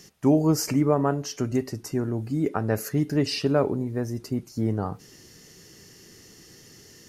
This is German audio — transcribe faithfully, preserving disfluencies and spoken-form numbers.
Doris Liebermann studierte Theologie an der Friedrich-Schiller-Universität Jena.